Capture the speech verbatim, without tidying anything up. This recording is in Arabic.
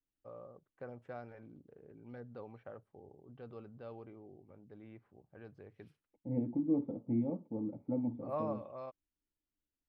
آه، بيتكلم فيه عن ال- المادة ومش عارف والجدول الدوري ومندليف وحاجات زي كده. هي كل دي وثائقيات ولا أفلام وثائقية؟ اه اه